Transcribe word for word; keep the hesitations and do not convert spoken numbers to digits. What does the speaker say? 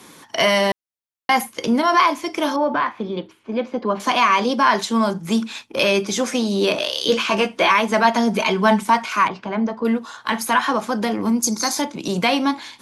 آه، بس انما بقى الفكرة هو بقى في اللبس اللبس توفقي عليه بقى الشنط دي. آه، تشوفي ايه الحاجات عايزة بقى تاخدي الوان فاتحة الكلام ده كله. انا بصراحة بفضل وانتي مسافرة تبقي دايما